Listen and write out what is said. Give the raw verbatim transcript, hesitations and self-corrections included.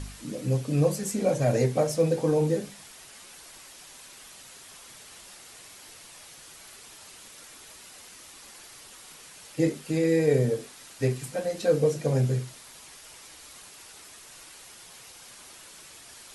No, no, no sé si las arepas son de Colombia. ¿Qué, qué, de qué están hechas básicamente?